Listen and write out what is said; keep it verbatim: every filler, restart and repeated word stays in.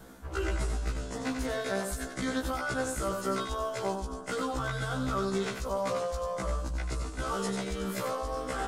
Yes, you're the finest of them all, the one I'm longing for, longing for.